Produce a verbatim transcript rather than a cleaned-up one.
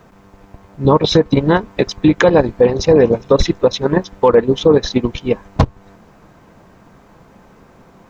Nor-Cetina explica la diferencia de las dos situaciones por el uso de cirugía.